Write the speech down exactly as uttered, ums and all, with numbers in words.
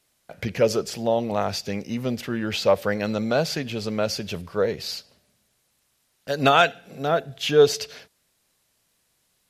because it's long-lasting, even through your suffering. And the message is a message of grace. And not, not just